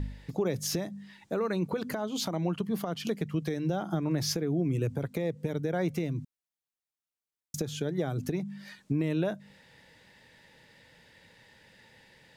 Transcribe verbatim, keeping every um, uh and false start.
sicurezze, e allora in quel caso sarà molto più facile che tu tenda a non essere umile, perché perderai tempo stesso e agli altri nel